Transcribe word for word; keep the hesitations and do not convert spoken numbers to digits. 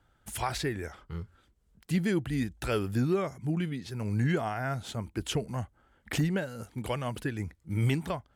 frasælger, mm. de vil jo blive drevet videre, muligvis af nogle nye ejere, som betoner klimaet, den grønne omstilling, mindre